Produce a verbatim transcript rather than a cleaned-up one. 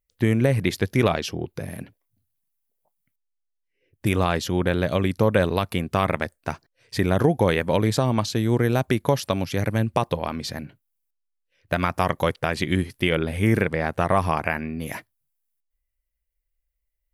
tyyn lehdistötilaisuuteen. Tilaisuudelle oli todellakin tarvetta, sillä Rugojev oli saamassa juuri läpi Kostamusjärven patoamisen. Tämä tarkoittaisi yhtiölle hirveätä raharänniä.